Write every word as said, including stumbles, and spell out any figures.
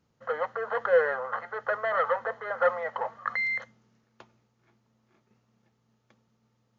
Yo pienso que sí me está en la razón. ¿Qué piensa, Mieko?